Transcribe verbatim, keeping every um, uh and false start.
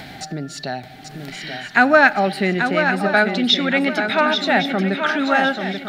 Westminster. Our alternative Our is about ensuring a departure from the cruel,